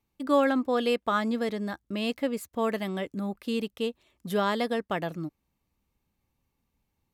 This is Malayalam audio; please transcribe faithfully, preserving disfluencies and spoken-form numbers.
തീഗോളംപോലെ പാഞ്ഞുവരുന്ന മേഘവിസ്ഫോടനങ്ങൾ നോക്കിയിരിക്കെ ജ്വാലകൾ പടർന്നു